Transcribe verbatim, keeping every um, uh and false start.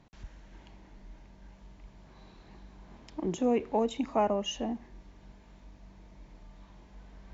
джой очень хорошее